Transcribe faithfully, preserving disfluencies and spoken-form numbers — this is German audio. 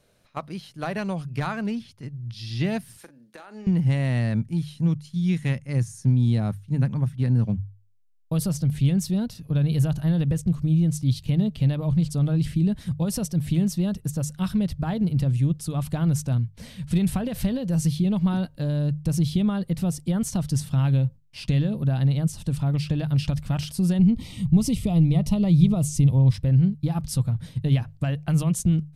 Habe ich leider noch gar nicht. Jeff Dunham. Ich notiere es mir. Vielen Dank nochmal für die Erinnerung. Äußerst empfehlenswert, oder nee, ihr sagt, einer der besten Comedians, die ich kenne, kenne aber auch nicht sonderlich viele. Äußerst empfehlenswert ist das Ahmed Biden-Interview zu Afghanistan. Für den Fall der Fälle, dass ich hier nochmal, äh, dass ich hier mal etwas Ernsthaftes frage, stelle oder eine ernsthafte Frage stelle, anstatt Quatsch zu senden, muss ich für einen Mehrteiler jeweils zehn Euro spenden. Ihr Abzocker. Äh, ja, weil ansonsten